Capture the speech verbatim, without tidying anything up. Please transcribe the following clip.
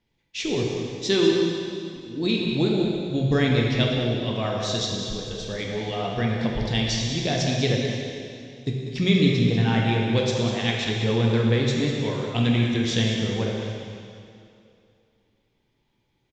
Sure. So we we will we'll bring a couple of our assistants with us, right? We'll uh, bring a couple tanks, so you guys can get a the community can get an idea of what's going to actually go in their basement or underneath their sink or whatever.